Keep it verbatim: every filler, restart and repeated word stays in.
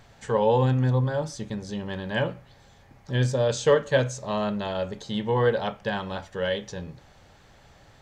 control and middle mouse. You can zoom in and out. There's uh, shortcuts on uh, the keyboard, up, down, left, right, and